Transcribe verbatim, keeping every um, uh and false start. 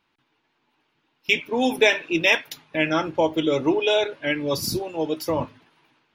He proved an inept and unpopular ruler and was soon overthrown.